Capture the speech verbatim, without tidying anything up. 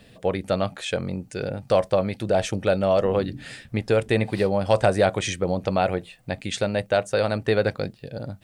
borítanak, sem mint tartalmi tudásunk lenne arról, hogy mi történik. Ugye Hatházi Ákos is bemondta már, hogy neki is lenne egy tárcája, ha nem tévedek, hogy